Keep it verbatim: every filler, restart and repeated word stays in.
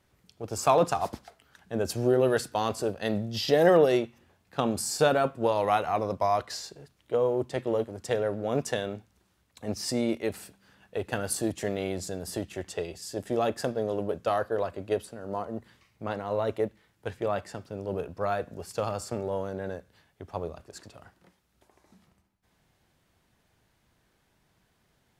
with a solid top and that's really responsive and generally comes set up well right out of the box, go take a look at the Taylor one ten and see if it kind of suits your needs and it suits your tastes. If you like something a little bit darker like a Gibson or Martin, you might not like it, but if you like something a little bit bright, will still have some low end in it, you'll probably like this guitar.